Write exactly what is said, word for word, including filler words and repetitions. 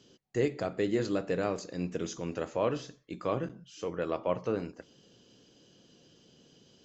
Té capelles laterals entre els contraforts i cor sobre la porta d'entrada.